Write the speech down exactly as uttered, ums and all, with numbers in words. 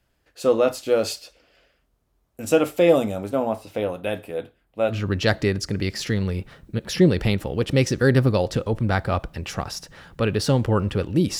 So let's just, instead of failing him, because no one wants to fail a dead kid, let's just reject it. It's going to be extremely, extremely painful, which makes it very difficult to open back up and trust. But it is so important to at least